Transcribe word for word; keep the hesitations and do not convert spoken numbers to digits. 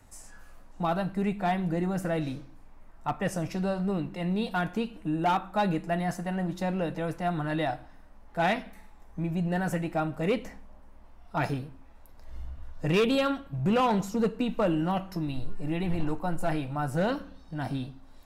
Madame Curie कायम गरिबच राहिली. आपल्या संशोधनातून त्यांनी आर्थिक लाभ का घेतला नाही असं त्यांना विचारलं. त्यावेळेस त्या म्हणाल्या, काय, मी विज्ञानासाठी काम करीत आहे. Radium belongs to the people not to me. Radium हे लोकांचं आहे, माझं नाही.